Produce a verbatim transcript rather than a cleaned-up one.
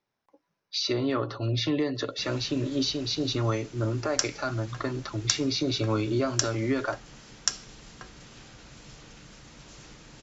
鲜有同性恋者相信异性性行为能带给他们跟同性性行为一样的愉悦感。